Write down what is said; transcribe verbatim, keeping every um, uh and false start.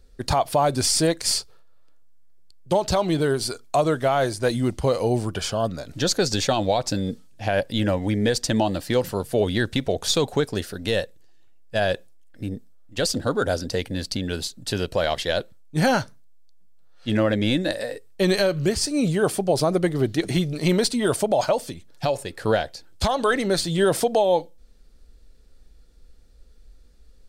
your top five to six. Don't tell me there's other guys that you would put over Deshaun then. Just because Deshaun Watson had, you know, we missed him on the field for a full year, people so quickly forget that. I mean, Justin Herbert hasn't taken his team to the, to the playoffs yet. Yeah. You know what I mean? And uh, missing a year of football is not that big of a deal. He he missed a year of football healthy. Healthy, correct. Tom Brady missed a year of football